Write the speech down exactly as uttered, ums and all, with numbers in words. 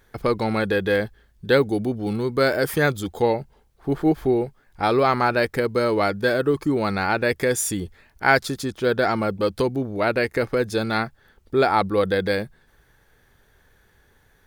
eƒe gɔmeɖeɖe de go bubu nu be efia dukɔ, ƒuƒoƒo alo ame aɖeke be wòade eɖokui wɔna aɖeke si atsi tsitre ɖe amegbetɔ bubu aɖeke ƒe dze na kple ablɔɖeɖe.